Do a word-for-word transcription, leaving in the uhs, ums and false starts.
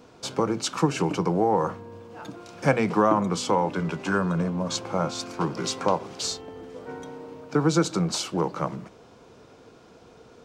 But it's crucial to the war. Any ground assault into Germany must pass through this province. The resistance will come.